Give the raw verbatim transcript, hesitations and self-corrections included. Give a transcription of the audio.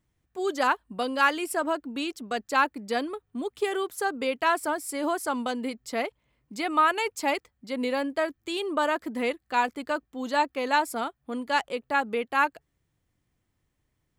पूजा बंगालीसभक बीच बच्चाक जन्म, मुख्य रूपसँ बेटासँ सेहो सम्बन्धित छै, जे मानैत छथि जे निरन्तर तीन बरख धरि कार्तिकक पूजा कयलासँ हुनका एकटा बेटाक।